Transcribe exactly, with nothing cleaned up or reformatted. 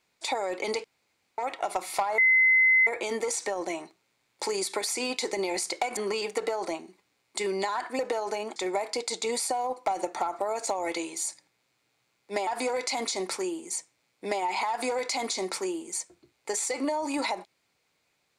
heard indicates report of a fire in this building. Please proceed to the nearest exit and leave the building. Do not leave the building directed to do so by the proper authorities. May I have your attention, please? May I have your attention, please? The signal you have